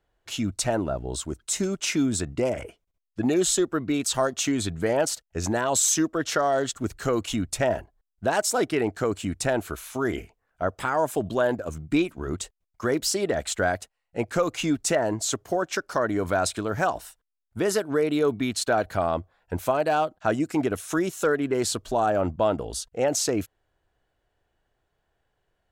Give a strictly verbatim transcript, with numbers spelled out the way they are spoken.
Q ten levels with two chews a day. The new SuperBeets Heart Chews Advanced is now supercharged with C O Q ten. That's like getting C O Q ten for free. Our powerful blend of beetroot, grapeseed extract, and C O Q ten supports your cardiovascular health. Visit radio beats dot com and find out how you can get a free thirty-day supply on bundles and save